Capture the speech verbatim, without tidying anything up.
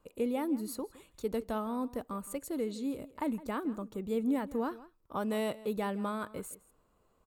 Éliane Dussault, qui est doctorante en sexologie à l'U Q A M. Donc, bienvenue à toi. On a également